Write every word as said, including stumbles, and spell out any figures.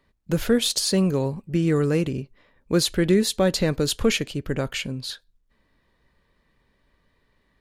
The first single, Be Your Lady, was produced by Tampa's Push-A-Key Productions.